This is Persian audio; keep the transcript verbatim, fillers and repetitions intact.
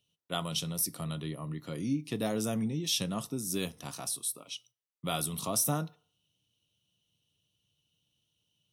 روانشناسی کانادایی آمریکایی که در زمینه شناخت ذهن تخصص داشت و از اون خواستند